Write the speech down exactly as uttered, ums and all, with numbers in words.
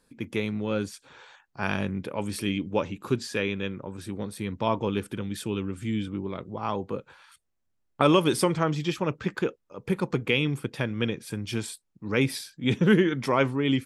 the game was, and obviously what he could say. And then obviously once the embargo lifted and we saw the reviews, we were like, wow. But I love it. Sometimes you just want to pick up, pick up a game for ten minutes and just race, you know, drive really